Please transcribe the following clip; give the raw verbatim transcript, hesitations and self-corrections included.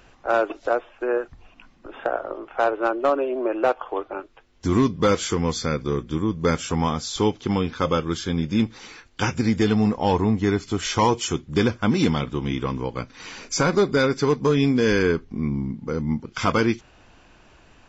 از دست فرزندان این ملت خوردند. درود بر شما سردار، درود بر شما. از صبح که ما این خبر رو شنیدیم قدری دلمون آروم گرفت و شاد شد، دل همه مردم ایران واقعا. سردار، در ارتباط با این خبری